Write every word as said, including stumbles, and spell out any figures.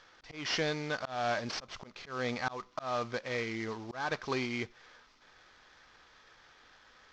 uh, and subsequent carrying out of a radically